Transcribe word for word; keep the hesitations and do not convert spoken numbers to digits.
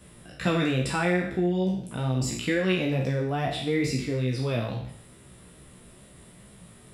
cover the entire pool um, securely, and that they're latched very securely as well.